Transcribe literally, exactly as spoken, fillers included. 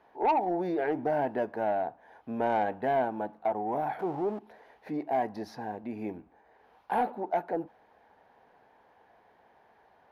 uhwi ibadaka ma damat arwahuhum fi ajsadihim. Aku akan